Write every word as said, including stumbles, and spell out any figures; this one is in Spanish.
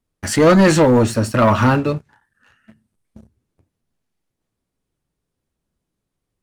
¿Vacaciones o estás trabajando?